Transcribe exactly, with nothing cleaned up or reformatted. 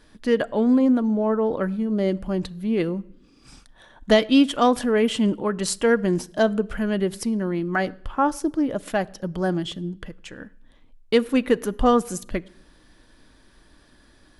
only in the mortal or human point of view, that each alteration or disturbance of the primitive scenery might possibly affect a blemish in the picture. If we could suppose this picture